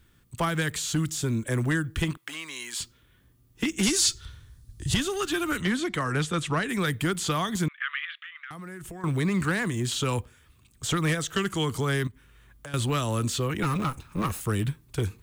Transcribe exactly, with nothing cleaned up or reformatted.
five X suits and, and weird pink beanies. He, he's he's a legitimate music artist that's writing like good songs, and I mean he's being nominated for and winning Grammys, so certainly has critical acclaim as well. And so, you know, I'm not I'm not afraid to